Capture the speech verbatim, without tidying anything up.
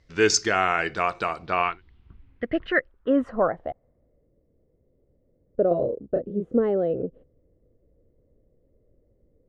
this guy, dot, dot, dot. The picture is horrific. But, all, but he's smiling.